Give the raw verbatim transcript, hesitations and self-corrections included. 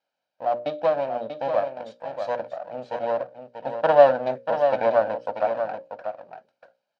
La pica de Manitoba, que es conserva a l'interior, és probablement posterior a l'època romànica.